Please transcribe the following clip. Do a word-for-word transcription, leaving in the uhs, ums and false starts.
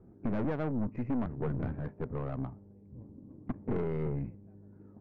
Y le había dado muchísimas vueltas a este programa. Eh,